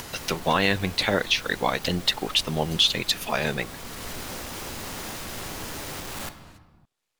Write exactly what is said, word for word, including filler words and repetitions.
that the Wyoming Territory were identical to the modern state of Wyoming.